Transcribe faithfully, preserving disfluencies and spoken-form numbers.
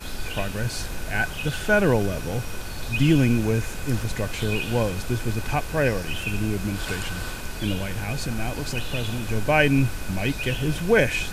progress at the federal level dealing with infrastructure woes. This was a top priority for the new administration in the White House, and now it looks like President Joe Biden might get his wish.